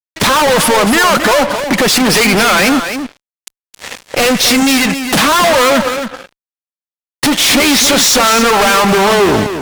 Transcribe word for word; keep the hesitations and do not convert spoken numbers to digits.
power for a miracle because she was eighty-nine, and she needed power to chase her son around the room.